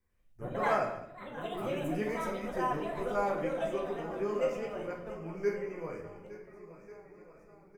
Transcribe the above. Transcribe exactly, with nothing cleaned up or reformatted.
ধন্যবাদ। বুঝে গেছি যে যোগ্যতা ব্যক্তিগত মূল্যেও আছে, একটা মূল্যের বিনিময়ে।